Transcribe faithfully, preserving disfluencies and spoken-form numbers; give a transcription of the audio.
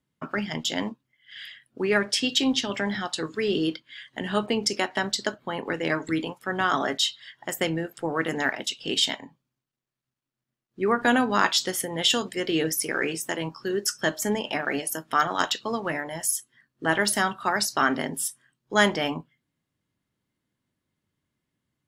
comprehension. We are teaching children how to read and hoping to get them to the point where they are reading for knowledge as they move forward in their education. You are going to watch this initial video series that includes clips in the areas of phonological awareness, letter-sound correspondence, blending,